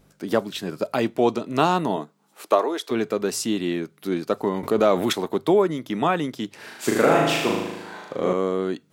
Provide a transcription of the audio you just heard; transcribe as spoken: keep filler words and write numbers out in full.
яблочный этот iPod Nano, второй, что ли, тогда серии, то есть такой, когда вышел такой тоненький, маленький, с экранчиком.